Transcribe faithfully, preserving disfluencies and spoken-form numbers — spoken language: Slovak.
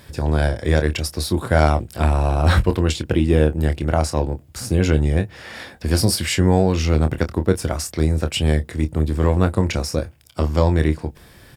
jar je často suchá a potom ešte príde nejaký mráz alebo sneženie, tak ja som si všimol, že napríklad kopec rastlín začne kvitnúť v rovnakom čase a veľmi rýchlo.